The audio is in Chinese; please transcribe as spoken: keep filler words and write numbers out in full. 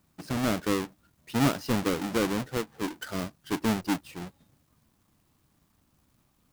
桑纳州皮马县的一个人口普查指定地区。